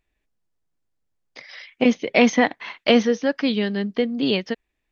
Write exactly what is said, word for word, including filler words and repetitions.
Es, esa, eso es lo que yo no entendí. Eso